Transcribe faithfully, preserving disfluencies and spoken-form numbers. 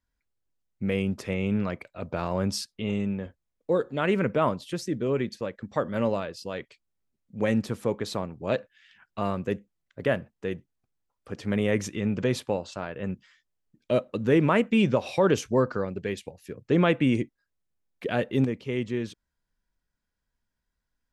maintain like a balance in, or not even a balance, just the ability to like compartmentalize like when to focus on what. Um, they, again, they put too many eggs in the baseball side, and uh, they might be the hardest worker on the baseball field. They might be at, in the cages